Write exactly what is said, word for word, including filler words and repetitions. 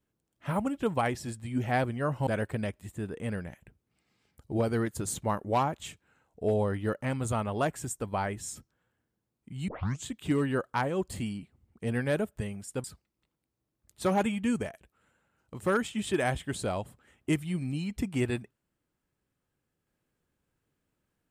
How many devices do you have in your home that are connected to the internet? Whether it's a smartwatch or your Amazon Alexa device, you secure your IoT, Internet of Things. So how do you do that? First, you should ask yourself if you need to get an